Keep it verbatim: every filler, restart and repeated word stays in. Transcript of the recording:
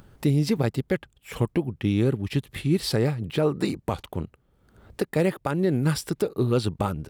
تہنٛز وتہِ پیٹھ ژھۄٹک ڈھیر وچھِتھ پھیرۍ سیاح جلدی پتھ کُن تہٕ کریکھ پننہ نستہٕ تہٕ ٲس بنٛد۔